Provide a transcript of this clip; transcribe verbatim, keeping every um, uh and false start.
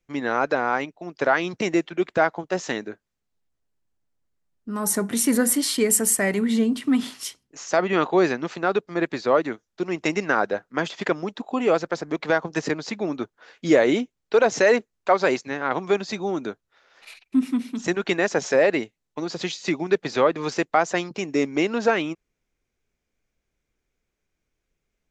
determinada a encontrar e entender tudo o que está acontecendo. Nossa, eu preciso assistir essa série urgentemente. Sabe de uma coisa? No final do primeiro episódio, tu não entende nada, mas tu fica muito curiosa para saber o que vai acontecer no segundo. E aí, toda a série causa isso, né? Ah, vamos ver no segundo. Sendo que nessa série, quando você assiste o segundo episódio, você passa a entender menos ainda